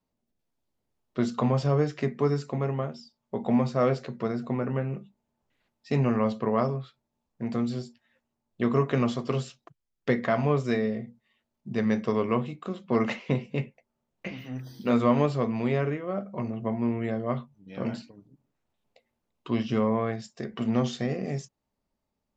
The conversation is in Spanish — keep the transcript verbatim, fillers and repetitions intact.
Pues, ¿cómo sabes que puedes comer más? ¿O cómo sabes que puedes comer menos si no lo has probado? Entonces, yo creo que nosotros pecamos de de metodológicos porque Ujú. nos vamos o muy arriba o nos vamos muy abajo. De Entonces, abajo. pues yo, este, pues no sé, es